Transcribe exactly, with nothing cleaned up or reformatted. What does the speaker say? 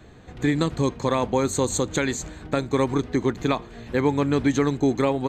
त्रिनाथ खरा बयस सैंतालीस तांकर मृत्यु घटिथिला एवं अन्य दुई जन को ग्राम